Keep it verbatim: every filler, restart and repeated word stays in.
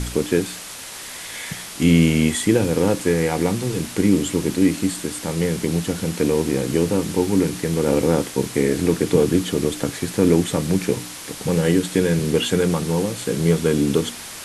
coches. Y sí, la verdad, eh, hablando del Prius, lo que tú dijiste también, que mucha gente lo odia, yo tampoco lo entiendo, la verdad, porque es lo que tú has dicho, los taxistas lo usan mucho. Bueno, ellos tienen versiones más nuevas, el mío es del dos